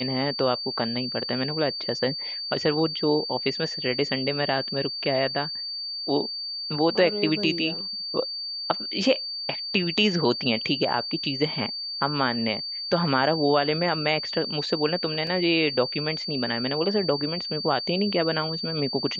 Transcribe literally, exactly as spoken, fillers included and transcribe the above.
है तो आपको करना ही पड़ता है। मैंने बोला अच्छा सर। और सर वो जो ऑफिस में सैटरडे संडे में रात में रुक के आया था, वो वो तो अरे एक्टिविटी थी। भैया। वो- अब ये एक्टिविटीज होती हैं, ठीक है, आपकी चीजें हैं, हम मानने हैं। तो हमारा वो वाले में अब मैं एक्स्ट्रा मुझसे बोलना तुमने ना ये डॉक्यूमेंट्स नहीं बनाए। मैंने बोला सर डॉक्यूमेंट्स मेरे को आते ही नहीं, क्या बनाऊं इसमें, मेरे को कुछ